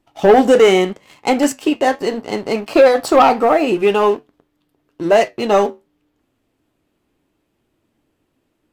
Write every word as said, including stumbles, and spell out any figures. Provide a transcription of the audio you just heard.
hold it in, and just keep that in, in, in care to our grave, you know, let, you know,